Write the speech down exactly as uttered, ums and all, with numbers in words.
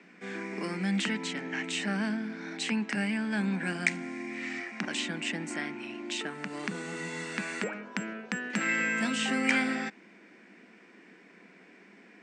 我们之间拉扯，进退冷热，好像全在你掌握。当树叶